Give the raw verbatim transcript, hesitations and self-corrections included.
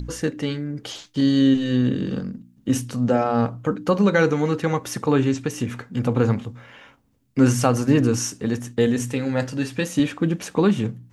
Você tem que estudar. Por todo lugar do mundo tem uma psicologia específica. Então, por exemplo, nos Estados Unidos, eles, eles têm um método específico de psicologia.